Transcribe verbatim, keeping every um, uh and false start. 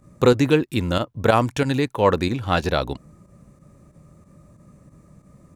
പ്രതികൾ ഇന്ന് ബ്രാംപ്ടണിലെ കോടതിയിൽ ഹാജരാകും.